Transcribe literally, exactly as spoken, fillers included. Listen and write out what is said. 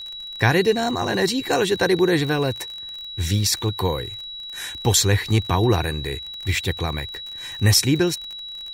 Karidy nám ale neříkal, že tady budeš velet, výskl Koj. Poslechni Paula, Randy, vyštěkla Meg. Neslíbil